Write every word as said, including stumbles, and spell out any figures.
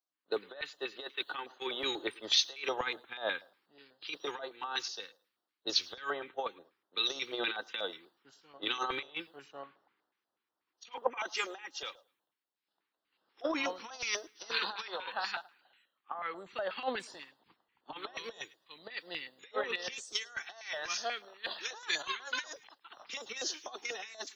The best is yet to come for you if you stay the right path. Yeah. Keep the right mindset. It's very important. Believe me when I tell you. For sure. You know what I mean? For sure. Talk about your matchup. Who you playing in the playoffs? All right, we play Homerton. Homerton. Homerton. They will kick your ass. Listen, Homerton, kick his fucking ass